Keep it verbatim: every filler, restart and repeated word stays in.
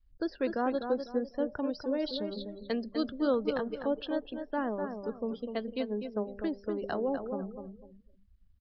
Thus regarded with sincere commiseration and goodwill the unfortunate exiles to whom he had given so princely a welcome.